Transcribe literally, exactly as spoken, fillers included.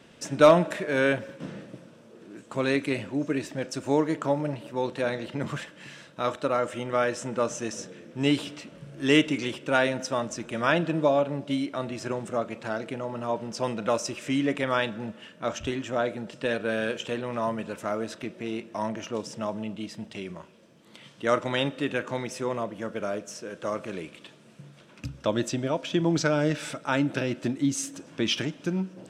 Besten Dank. Äh, Kollege Huber ist mir zuvor gekommen. Ich wollte eigentlich nur auch darauf hinweisen, dass es nicht lediglich dreiundzwanzig Gemeinden waren, die an dieser Umfrage teilgenommen haben, sondern dass sich viele Gemeinden auch stillschweigend der äh, Stellungnahme der V S G P angeschlossen haben in diesem Thema. Die Argumente der Kommission habe ich ja bereits äh, dargelegt. Damit sind wir abstimmungsreif. Eintreten ist bestritten.